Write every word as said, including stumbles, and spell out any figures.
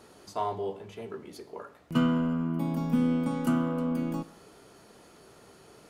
ensemble and chamber music work.